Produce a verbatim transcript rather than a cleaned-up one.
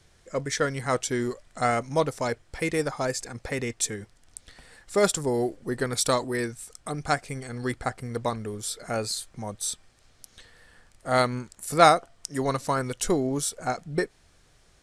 I'll be showing you how to uh, modify Payday the Heist and Payday two. First of all, we're going to start with unpacking and repacking the bundles as mods. Um, for that, you want to find the tools at bit